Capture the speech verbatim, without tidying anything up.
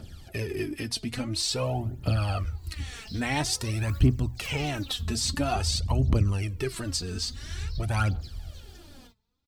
it, it's become so uh, nasty that people can't discuss openly differences without